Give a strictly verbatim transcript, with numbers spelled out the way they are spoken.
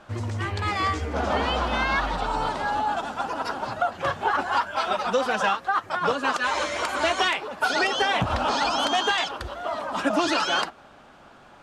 どうしました？どうしました？冷たい冷たい冷たい。あれどうしました？